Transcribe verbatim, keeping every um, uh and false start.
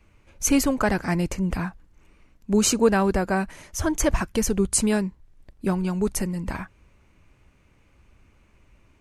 세 손가락 안에 든다. 모시고 나오다가 선체 밖에서 놓치면 영영 못 찾는다.